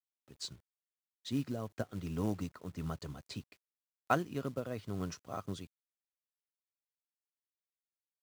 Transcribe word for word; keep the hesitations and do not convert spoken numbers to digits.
Sie glaubte an die Logik und die Mathematik. All ihre Berechnungen sprachen sich